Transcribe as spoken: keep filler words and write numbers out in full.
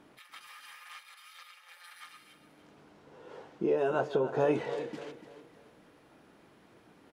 Yeah, that's okay.